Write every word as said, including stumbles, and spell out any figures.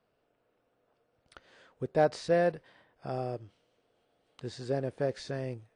With that said, um, this is N F X saying